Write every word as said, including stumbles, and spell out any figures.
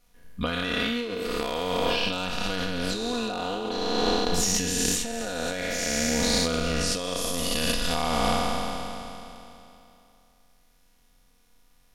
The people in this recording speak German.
Meine Ehefrau schnarcht manchmal so laut, dass ich das Zimmer wechseln muss, weil ich es sonst nicht ertrage.